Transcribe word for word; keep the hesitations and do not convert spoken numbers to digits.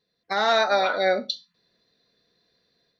เออเออเออ